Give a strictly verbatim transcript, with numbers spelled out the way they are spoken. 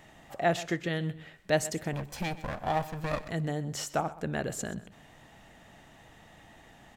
estrogen, best to kind of taper off of it and then stop the medicine.